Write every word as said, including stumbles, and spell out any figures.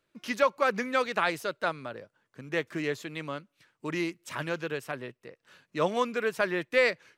기적과 능력이 다 있었단 말이에요. 근데 그 예수님은 우리 자녀들을 살릴 때, 영혼들을 살릴 때